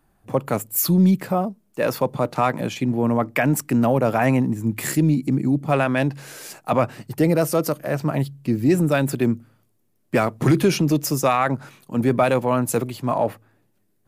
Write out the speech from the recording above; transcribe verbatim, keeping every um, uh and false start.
Podcast zu Mika. Der ist vor ein paar Tagen erschienen, wo wir nochmal ganz genau da reingehen in diesen Krimi im E U-Parlament. Aber ich denke, das soll es auch erstmal eigentlich gewesen sein zu dem ja, politischen sozusagen. Und wir beide wollen uns ja wirklich mal auf